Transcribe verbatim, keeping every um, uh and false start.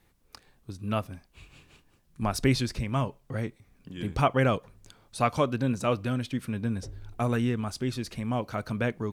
It was nothing. My spacers came out, right? Yeah. They popped right out. So I called the dentist. I was down the street from the dentist. I was like, yeah, my spacers came out. Can I come back real